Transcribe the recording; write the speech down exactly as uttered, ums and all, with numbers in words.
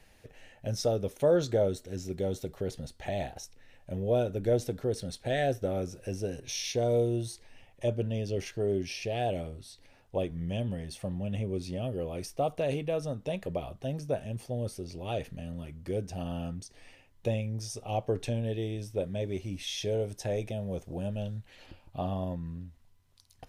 And so the first ghost is the Ghost of Christmas Past. And what the Ghost of Christmas Past does is it shows Ebenezer Scrooge's shadows, like memories from when he was younger, like stuff that he doesn't think about, things that influence his life, man, like good times, things, opportunities that maybe he should have taken with women, um,